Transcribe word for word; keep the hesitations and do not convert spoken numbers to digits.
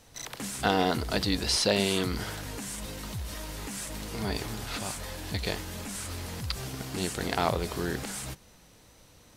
and I do the same. Wait, what the fuck? Okay, I need to bring it out of the group.